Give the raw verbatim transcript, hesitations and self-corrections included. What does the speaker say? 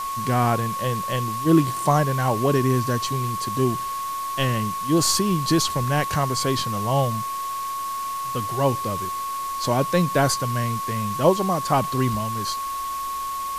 God and, and, and really finding out what it is that you need to do. And you'll see just from that conversation alone, the growth of it. So I think that's the main thing. Those are my top three moments.